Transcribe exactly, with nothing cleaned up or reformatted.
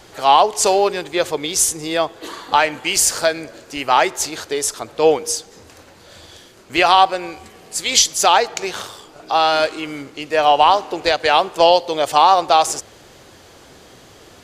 Grauzone und wir vermissen hier ein bisschen die Weitsicht des Kantons. Wir haben zwischenzeitlich äh, im, in der Erwartung der Beantwortung erfahren, dass es